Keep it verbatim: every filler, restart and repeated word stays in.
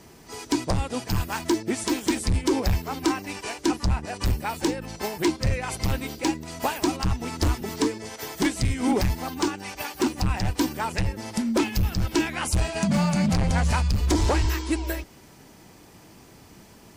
Quando cava, e se os vizinhos reclamarem que é cafarete caseiro, convidei as paniquetes, vai rolar muita modelo. Vizinho reclamarem que é cafarete caseiro, vai rolar mega cena, bora encaixar. Olha que tem